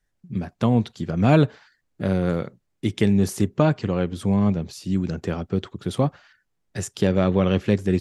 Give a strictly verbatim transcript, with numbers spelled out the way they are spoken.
ma tante qui va mal euh, et qu'elle ne sait pas qu'elle aurait besoin d'un psy ou d'un thérapeute ou quoi que ce soit, est-ce qu'elle va avoir le réflexe d'aller